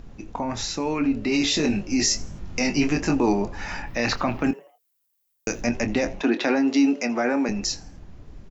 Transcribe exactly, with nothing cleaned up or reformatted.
consolidation is inevitable as companies and adapt to the challenging environments.